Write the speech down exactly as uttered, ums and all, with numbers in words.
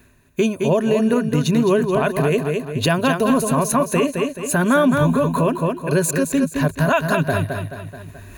ᱤᱧ Orlando Disney world park ᱨᱮ ᱡᱟᱸᱜᱟ ᱫᱚᱦᱚ ᱥᱟᱶ ᱥᱟᱶᱛᱮ ᱥᱟᱱᱟᱢ ᱵᱷᱩᱜᱟᱹᱜ ᱠᱷᱚᱱ ᱨᱟᱹᱥᱠᱟᱹ ᱛᱮᱧ ᱛᱷᱟᱨᱛᱷᱟᱨᱟᱜ ᱠᱟᱱ ᱛᱟᱦᱮᱸ ᱾